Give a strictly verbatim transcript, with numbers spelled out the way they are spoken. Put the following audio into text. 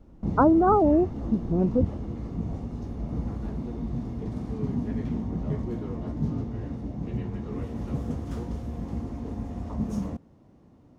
I know, he panted.